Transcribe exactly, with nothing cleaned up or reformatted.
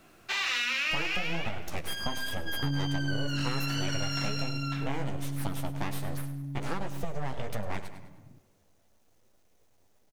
Doctor Yoda takes questions on how to move past negative thinking, manage social pressures, and how to figure out your direct